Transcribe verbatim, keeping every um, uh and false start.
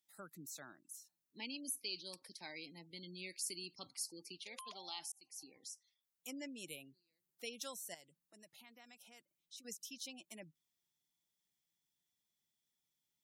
her concerns. My name is Tejal Katari, and I've been a New York City public school teacher for the last six years. In the meeting, Tejal said when the pandemic hit, she was teaching in a